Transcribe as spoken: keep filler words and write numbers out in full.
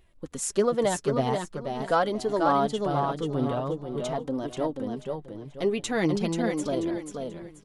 With the skill of an acrobat, he got into the lodge by the window, which had been left open, and returned ten minutes later.